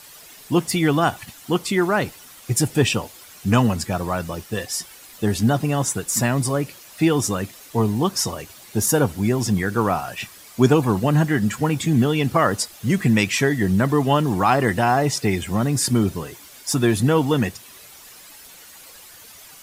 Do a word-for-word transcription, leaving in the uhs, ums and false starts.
Look to your left. Look to your right. It's official. No one's got a ride like this. There's nothing else that sounds like, feels like, or looks like the set of wheels in your garage. With over one hundred twenty-two million parts, you can make sure your number one ride or die stays running smoothly. So there's no limit